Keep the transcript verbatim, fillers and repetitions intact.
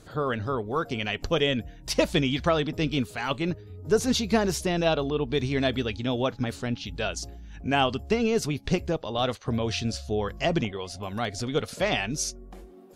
her and her working and I put in Tiffany, you'd probably be thinking, Falcon, doesn't she kind of stand out a little bit here? And I'd be like, you know what, my friend, she does. Now, the thing is, we've picked up a lot of promotions for Ebony Girls, if I'm right. Because if we go to fans,